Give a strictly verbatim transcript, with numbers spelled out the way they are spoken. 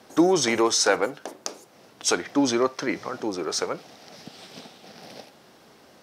two zero seven, sorry two zero three, not two zero seven,